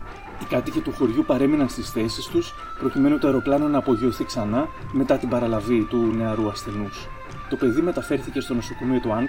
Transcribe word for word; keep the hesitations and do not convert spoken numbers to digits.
Οι κάτοικοι του χωριού παρέμειναν στις θέσεις τους προκειμένου το αεροπλάνο να απογειωθεί ξανά μετά την παραλαβή του νεαρού ασθενούς. Το παιδί μεταφέρθηκε στο νοσοκομείο του Άνκ